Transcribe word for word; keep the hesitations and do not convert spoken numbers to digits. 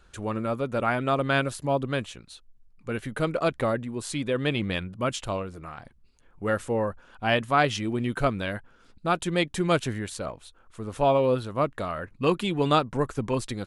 to one another that I am not a man of small dimensions. But if you come to Utgard, you will see there many men much taller than I. Wherefore, I advise you, when you come there, not to make too much of yourselves, for the followers of Utgard. Loki will not brook the boasting